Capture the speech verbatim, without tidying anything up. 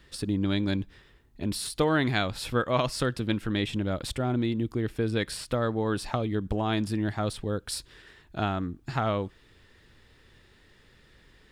City, New England, and Storinghouse for all sorts of information about astronomy, nuclear physics, Star Wars, how your blinds in your house works, um, how